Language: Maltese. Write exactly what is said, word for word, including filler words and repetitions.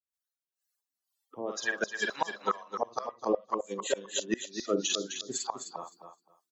Patri